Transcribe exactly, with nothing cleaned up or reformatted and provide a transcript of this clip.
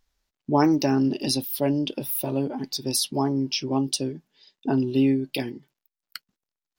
Wang Dan is a friend of fellow activists Wang Juanto and Liu Gang.